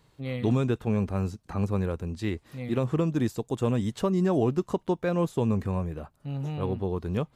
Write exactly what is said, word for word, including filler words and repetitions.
예. 노무현 대통령 당, 당선이라든지 예. 이런 흐름들이 있었고 저는 이천이 년 월드컵도 빼놓을 수 없는 경험이다 음흠. 라고 보거든요.